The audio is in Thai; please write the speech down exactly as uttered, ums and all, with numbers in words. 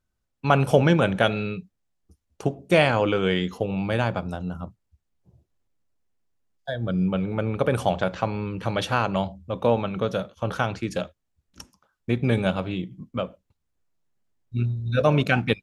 มันคงไม่เหมือนกันทุกแก้วเลยคงไม่ได้แบบนั้นนะครับใช่เหมือนเหมือนมันก็เป็นของจากธรรมธรรมชาติเนาะแล้วก็มันก็จะค่อนข้างที่จะนิดนึงอะครับพี่แบบอืมจะต้องมีการเปลี่ยน